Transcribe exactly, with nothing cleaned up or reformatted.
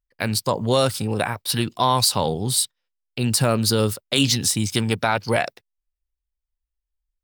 and start working with absolute arseholes in terms of agencies giving a bad rep.